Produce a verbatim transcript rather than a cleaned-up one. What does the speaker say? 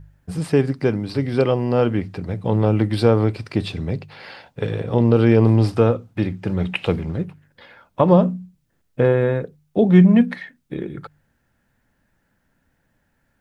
Sevdiklerimizle güzel anılar biriktirmek, onlarla güzel vakit geçirmek, e, onları yanımızda biriktirmek, tutabilmek. Ama e, o günlük e,